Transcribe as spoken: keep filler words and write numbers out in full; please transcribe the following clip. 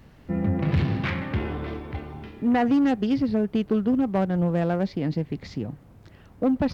Medina Bis és el títol d'una bona novel·la de ciència-ficció. Un